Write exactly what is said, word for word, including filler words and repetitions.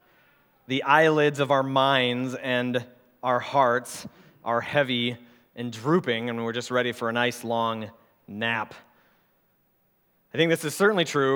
The eyelids of our minds and our hearts are heavy and drooping, and we're just ready for a nice long nap. I think this is certainly true